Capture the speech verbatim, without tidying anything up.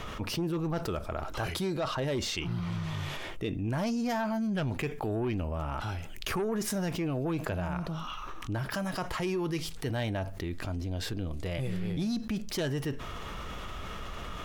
金属バットだから打球が速いし、はい、で内野安打も結構多いのは、はい、強烈な打球が多いからなかなか対応できてないなっていう感じがするので、いいピッチャー出て